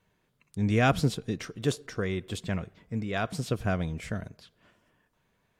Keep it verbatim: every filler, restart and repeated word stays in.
In the absence of it, just trade, just generally, in the absence of having insurance,